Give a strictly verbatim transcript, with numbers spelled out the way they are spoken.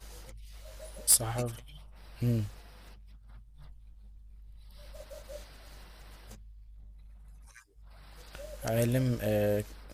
صح. إمم. عالم آآ